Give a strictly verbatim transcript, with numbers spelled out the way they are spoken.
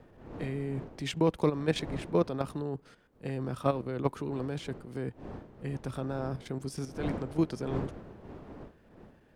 תשבות, כל המשק ישבות, אנחנו מאחר ולא קשורים למשק ותחנה שמבוססת על התנדבות, אז אין לנו